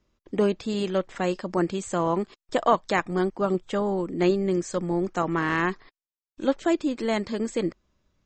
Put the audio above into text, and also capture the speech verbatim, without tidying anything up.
โดยที่รถไฟขบวนที่สองจะออกจากเมืองกวางโจวในหนึ่งชั่วโมงต่อมารถไฟที่แล่นถึงเส้น